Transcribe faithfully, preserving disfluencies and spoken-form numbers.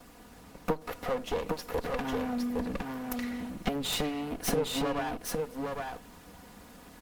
book project, book project, um, and she sort of she sort of wrote out